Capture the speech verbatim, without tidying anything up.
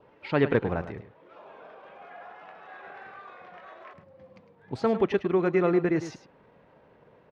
šalje preko vratije. U samom početku drugoga dijela Liberije